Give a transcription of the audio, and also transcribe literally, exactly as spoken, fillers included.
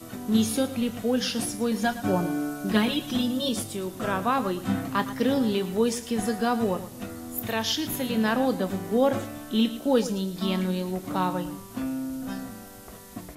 Несет ли Польша свой закон? Горит ли местью кровавой? Открыл ли в войске заговор? Страшится ли народов гор или козней Генуи лукавой?